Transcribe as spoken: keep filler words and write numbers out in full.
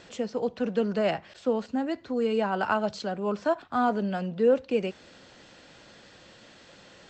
Çesi oturdulda sosna ve tuya yağlı ağaçlar bolsa ağzından dört gedek